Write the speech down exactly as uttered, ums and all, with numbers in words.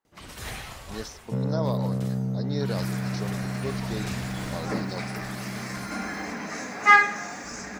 Nie wspominała o nim ani razu w ciągu krótkiej, małej nocy.